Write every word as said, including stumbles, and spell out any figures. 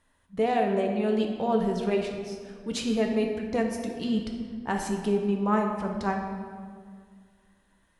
There lay nearly all his rations, which he had made pretence to eat, as he gave me mine from time.